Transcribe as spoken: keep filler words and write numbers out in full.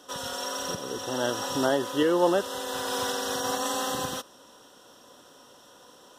So we can have a nice view on it.